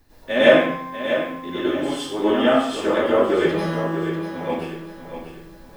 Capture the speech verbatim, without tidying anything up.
M, M, et le pouce revient sur la corde de Ré. Donc,